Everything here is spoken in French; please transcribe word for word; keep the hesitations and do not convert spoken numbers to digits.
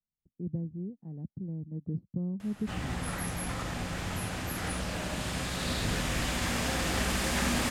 est basé à la plaine de sport de Tours.